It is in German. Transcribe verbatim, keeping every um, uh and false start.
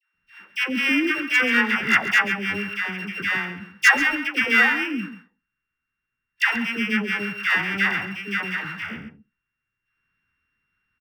Wir dienen jemanden auf dein Bewusstsein zu bauen, einfach zu gelernen, aus diesem Bewusstsein oder aus dieser Sache.